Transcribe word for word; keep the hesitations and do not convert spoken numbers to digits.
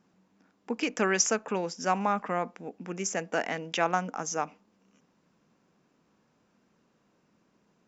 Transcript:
Bukit Teresa Close Zurmang Kagyud Buddhist Centre and Jalan Azam